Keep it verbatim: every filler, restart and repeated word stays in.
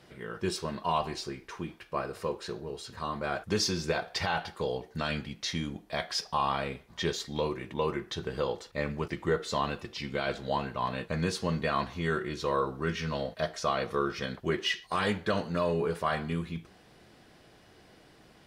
here. This one obviously tweaked by the folks at Wilson Combat. This is that tactical ninety-two X I, just loaded, loaded to the hilt, and with the grips on it that you guys wanted on it. And this one down here is our original X I version, which I don't know if I knew he